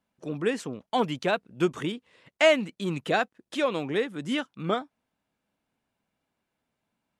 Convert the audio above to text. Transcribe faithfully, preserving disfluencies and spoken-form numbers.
combler son handicap de prix, hand in cap, qui en anglais veut dire main